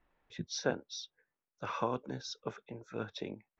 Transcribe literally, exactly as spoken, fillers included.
sense, the hardness of inverting